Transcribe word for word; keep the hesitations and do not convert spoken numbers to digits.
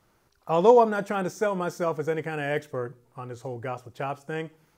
Although I'm not trying to sell myself as any kind of expert on this whole gospel chops thing,